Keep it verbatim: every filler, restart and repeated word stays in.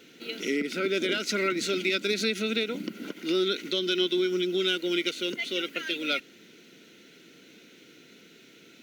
Eh, esa bilateral se realizó el día trece de febrero, donde, donde no tuvimos ninguna comunicación sobre el particular.